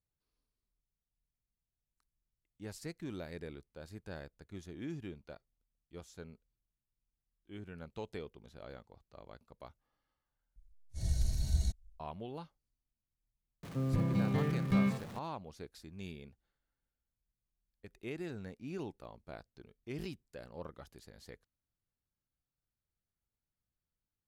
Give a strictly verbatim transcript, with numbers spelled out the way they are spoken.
Ja se kyllä edellyttää sitä, että kyllä se yhdyntä, jos sen yhdynnän toteutumisen ajankohtaa vaikkapa aamulla, se pitää rakentaa se aamuseksi niin, että edellinen ilta on päättynyt erittäin orgastiseen seksiin.